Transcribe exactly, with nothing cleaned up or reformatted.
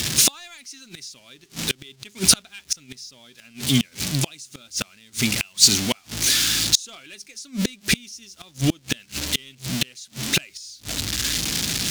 fire axe is on this side, there'll be a different type of axe on this side, and you know, vice versa and everything else as well. So let's get some big pieces of wood then in this place.